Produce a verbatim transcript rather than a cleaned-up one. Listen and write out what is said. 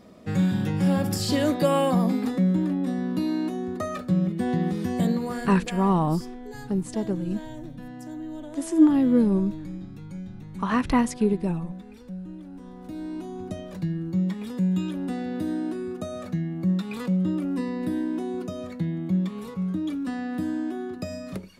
After all, unsteadily, this is my room. I'll have to ask you to go.